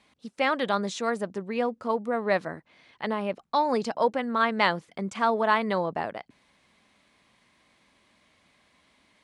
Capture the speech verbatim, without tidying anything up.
He found it on the shores of the Rio Cobra River, and I have only to open my mouth and tell what I know about it.